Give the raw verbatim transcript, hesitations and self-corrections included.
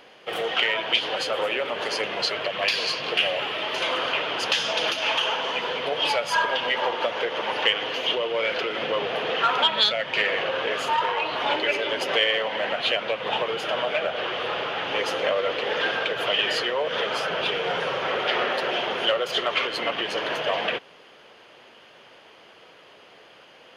Algo que él mismo desarrolló, ¿no? Que es el Museo Tamayo, es como, es como, o sea, es como muy importante como que el huevo dentro de un huevo, uh-huh. O sea, que, este, que se le esté homenajeando a lo mejor de esta manera, este, ahora que, que falleció, este, la verdad es que una, es una pieza que está